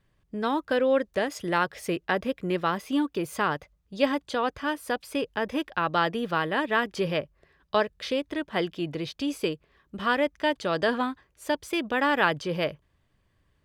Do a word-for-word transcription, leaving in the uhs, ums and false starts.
नौ करोड़ दस लाख से अधिक निवासियों के साथ यह चौथा सबसे अधिक आबादी वाला राज्य है और क्षेत्रफल की दृष्टि से भारत का चौदहवाँ सबसे बड़ा राज्य है।